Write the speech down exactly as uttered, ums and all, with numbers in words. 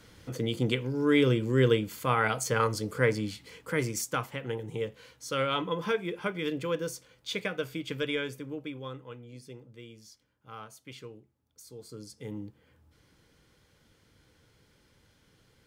and you can get really, really far out sounds and crazy, crazy stuff happening in here. So um, I hope you hope you've enjoyed this. Check out the future videos. There will be one on using these uh, special sources in